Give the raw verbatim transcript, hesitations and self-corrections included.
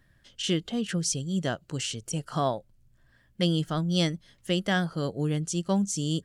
是退出协议的不实借口。另一方面，飞弹和无人机攻击